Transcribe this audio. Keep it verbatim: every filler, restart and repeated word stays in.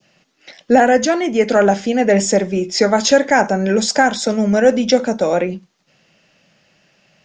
La ragione dietro alla fine del servizio va cercata nello scarso numero di giocatori.